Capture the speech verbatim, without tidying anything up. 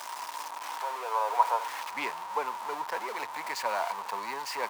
Buen día, hermano, ¿cómo estás? Bien. Bueno, me gustaría que le expliques a, la, a nuestra audiencia